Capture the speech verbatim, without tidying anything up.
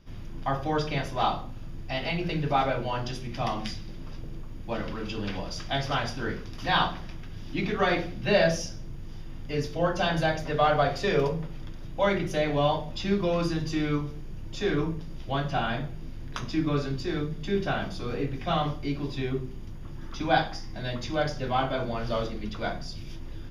our fours cancel out. And anything divided by one just becomes what it originally was, x minus three. Now, you could write this is four times x divided by two, or you could say, well, two goes into two one time, and two goes into two times. So it becomes equal to two x, and then two x divided by one is always going to be two x.